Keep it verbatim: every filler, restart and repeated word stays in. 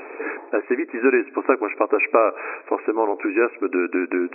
assez vite isolé. C'est pour ça que moi je partage pas forcément l'enthousiasme de, de, de